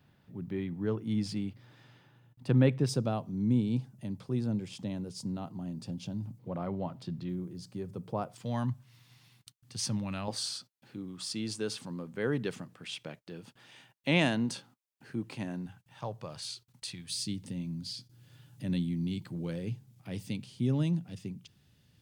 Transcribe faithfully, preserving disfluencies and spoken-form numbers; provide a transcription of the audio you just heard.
It would be real easy to make this about me, and please understand that's not my intention. What I want to do is give the platform to someone else who sees this from a very different perspective and who can help us to see things in a unique way. I think healing, I think